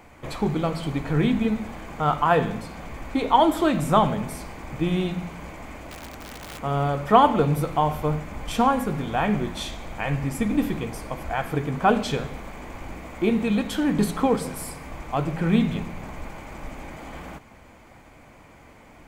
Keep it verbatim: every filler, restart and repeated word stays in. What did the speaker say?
who belongs to the Caribbean uh, islands. He also examines the uh, problems of uh, choice of the language and the significance of African culture in the literary discourses of the Caribbean.